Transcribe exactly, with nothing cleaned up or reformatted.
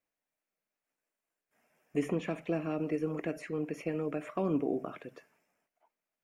Wissenschaftler haben diese Mutation bisher nur bei Frauen beobachtet.